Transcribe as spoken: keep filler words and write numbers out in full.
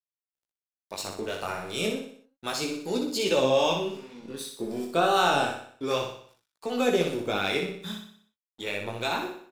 Pas aku datangin masih kunci dong. Terus aku buka lah, loh kok nggak ada yang bukain? Ya emang nggak